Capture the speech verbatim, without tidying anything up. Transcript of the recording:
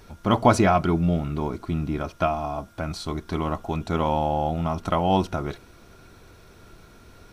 Però qua si apre un mondo e quindi in realtà penso che te lo racconterò un'altra volta perché